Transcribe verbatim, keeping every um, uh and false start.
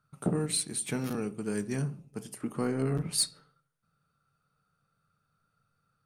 A course is generally a good idea, but it requires